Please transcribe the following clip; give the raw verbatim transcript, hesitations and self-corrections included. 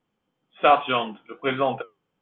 Sargent le présente